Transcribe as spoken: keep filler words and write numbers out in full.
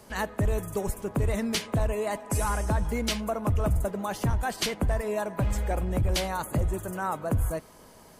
है तेरे दोस्त तेरे मित्र है, चार गाड़ी नंबर मतलब बदमाशा का क्षेत्र यार, बच कर निकले यहाँ से जितना बच सके।